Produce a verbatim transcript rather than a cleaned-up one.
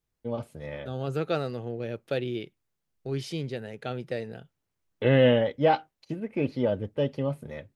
いますね。生魚の方がやっぱり美味しいんじゃないかみたいな。ええ、いや、気づく日は絶対来ますね。